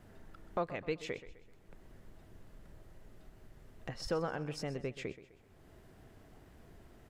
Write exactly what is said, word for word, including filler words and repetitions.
Okay, big tree. I still don't understand the big tree.